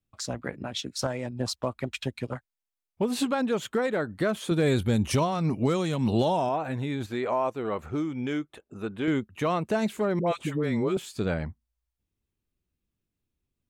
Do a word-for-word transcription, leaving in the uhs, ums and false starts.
books I've written, I should say, and this book in particular. Well, this has been just great. Our guest today has been John William Law, and he is the author of Who Nuked the Duke. John, thanks very much for being with us today.